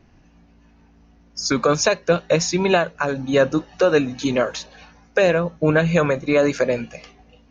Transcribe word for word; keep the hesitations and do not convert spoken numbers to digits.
Su concepto es similar al viaducto de Llinars, pero una geometría diferente.